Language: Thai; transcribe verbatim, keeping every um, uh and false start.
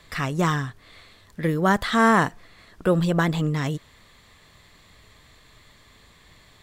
ขายยาหรือว่าถ้าโรงพยาบาลแห่งไหน